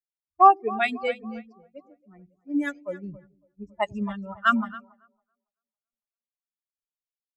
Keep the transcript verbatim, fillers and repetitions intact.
God reminded me to visit my senior colleague, Mister Emmanuel Amma.